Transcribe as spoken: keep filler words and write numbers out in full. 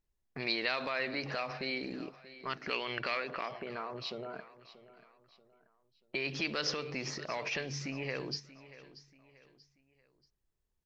मीराबाई भी काफी, मतलब उनका भी काफी नाम सुना है। एक ही बस वो तीस ऑप्शन सी है उस।